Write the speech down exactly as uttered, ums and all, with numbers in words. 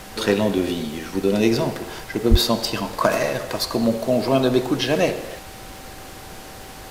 Notre élan de vie, je vous donne un exemple. Je peux me sentir en colère parce que mon conjoint ne m'écoute jamais.